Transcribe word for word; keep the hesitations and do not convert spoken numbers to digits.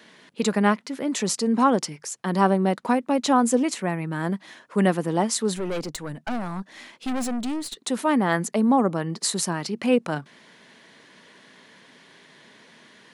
He took an active interest in politics, and having met quite by chance a literary man, who nevertheless was related to an earl, he was induced to finance a moribund society paper.